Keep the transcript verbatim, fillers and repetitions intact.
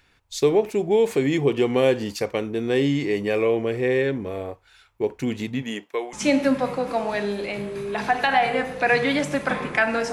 So waktu go fawi hojamaji chapandenai e nyaloma he ma waktu jididi pau. Siento un poco como el, el, la falta de aire, pero yo ya estoy practicando eso.